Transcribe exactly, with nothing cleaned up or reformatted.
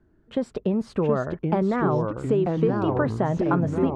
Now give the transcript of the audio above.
Just in store. Just in and now store. Save fifty percent on the Sleep